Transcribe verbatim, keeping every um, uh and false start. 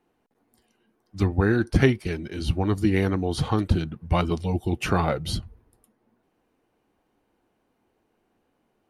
The rare takin is one of the animals hunted by the local tribes.